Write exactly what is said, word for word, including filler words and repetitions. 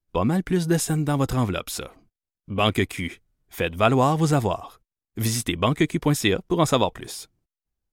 Pas mal plus de scènes dans votre enveloppe, ça. Banque Q. Faites valoir vos avoirs. Visitez banque q point c a pour en savoir plus.